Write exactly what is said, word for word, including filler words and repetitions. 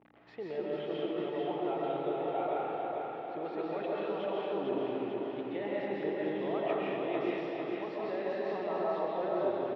Cimento do seu sistema montado no computador. Se você gosta de nosso conteúdo e quer receber episódios como esse, considere se tornar nosso apoiador.